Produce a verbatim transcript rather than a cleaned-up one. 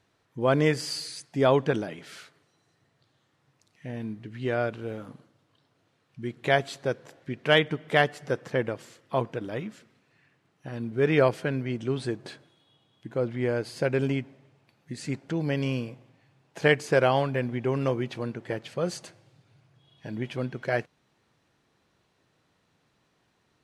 One is the outer life. And we are, uh, we catch that, we try to catch the thread of outer life, and very often we lose it because we are suddenly, we see too many threads around and we don't know which one to catch first and which one to catch